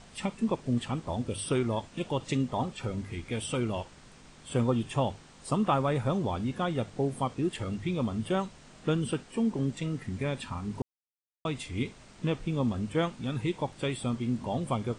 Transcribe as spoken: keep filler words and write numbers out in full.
測中國共產黨嘅衰落，一個政黨長期嘅衰落。上個月初，沈大偉響《華爾街日報》發表長篇嘅文章，論述中共政權嘅殘局開始。呢一篇嘅文章引起國際上邊廣泛嘅